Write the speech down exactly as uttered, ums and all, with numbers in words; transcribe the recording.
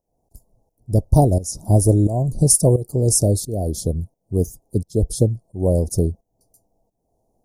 The palace has a long historical association with Egyptian royalty.